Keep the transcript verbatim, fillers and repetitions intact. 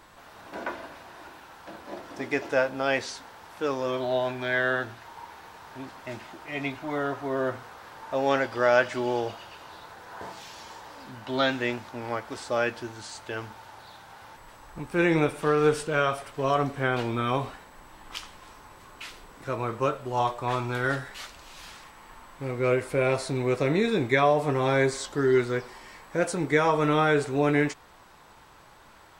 to get that nice fillet along there, and, and anywhere where I want a gradual blending from like the side to the stem. I'm fitting the furthest aft bottom panel now. Got my butt block on there. I've got it fastened with, I'm using galvanized screws. I had some galvanized one inch